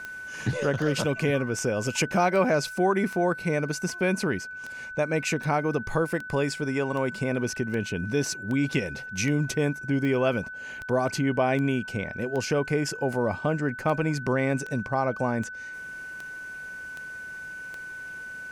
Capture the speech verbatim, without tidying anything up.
recreational cannabis sales. And Chicago has forty-four cannabis dispensaries. That makes Chicago the perfect place for the Illinois Cannabis Convention this weekend, June tenth through the eleventh. Brought to you by NECANN. It will showcase over one hundred companies, brands, and product lines